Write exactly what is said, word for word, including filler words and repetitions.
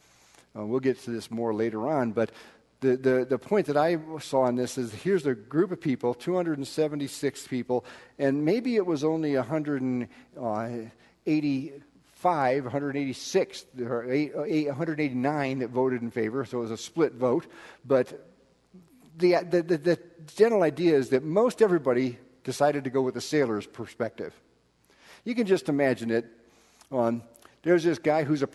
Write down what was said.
Uh, we'll get to this more later on, but the, the, the point that I saw in this is here's a group of people, two hundred seventy-six people, and maybe it was only one hundred eighty-five, one hundred eighty-six, or one hundred eighty-nine that voted in favor, so it was a split vote. But the, the, the, the general idea is that most everybody decided to go with the sailor's perspective. You can just imagine it. Um, there's this guy who's a